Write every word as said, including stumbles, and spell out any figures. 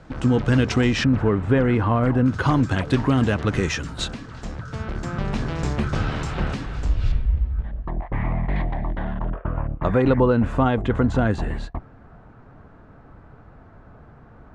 Optimal penetration for very hard and compacted ground applications. Available in five different sizes.